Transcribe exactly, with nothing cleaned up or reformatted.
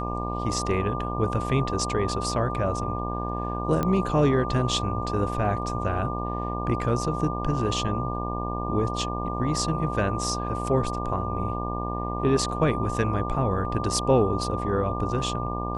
he stated with the faintest trace of sarcasm. Let me call your attention to the fact that, because of the position which recent events have forced upon me, it is quite within my power to dispose of your opposition.